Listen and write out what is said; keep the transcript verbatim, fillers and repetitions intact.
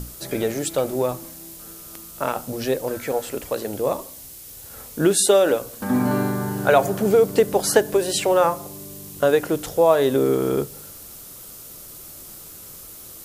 parce qu'il y a juste un doigt à bouger, en l'occurrence le troisième doigt. Le sol, alors vous pouvez opter pour cette position-là, avec le trois et le...